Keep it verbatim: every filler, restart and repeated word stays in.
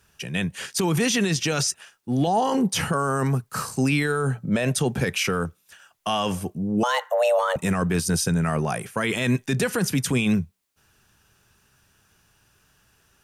And so a vision is just long-term, clear mental picture of what we want in our business and in our life, right? And the difference between